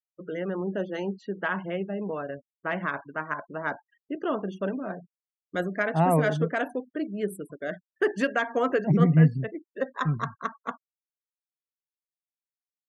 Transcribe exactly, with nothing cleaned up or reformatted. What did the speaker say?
O problema é muita gente dá ré e vai embora. Vai rápido, vai rápido, vai rápido. E pronto, eles foram embora. Mas o cara, tipo ah, assim, eu acho que o cara ficou com preguiça, sabe? De dar conta de tanta gente.